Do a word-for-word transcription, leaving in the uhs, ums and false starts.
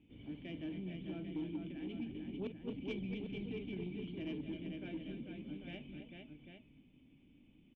Okay, doesn't make you you can only what what can you use to research that have different prices, okay, okay, okay.